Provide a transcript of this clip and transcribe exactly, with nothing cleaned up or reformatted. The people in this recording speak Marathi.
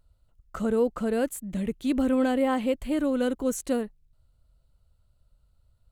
खरोखरच धडकी भरवणारे आहेत हे रोलरकोस्टर.